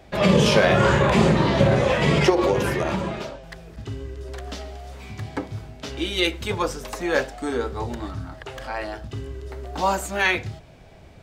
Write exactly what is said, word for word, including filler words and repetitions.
Ще csoportszlák. Így egy kibaszott szívet küldök a Hunornak. Várjál. Basz meg!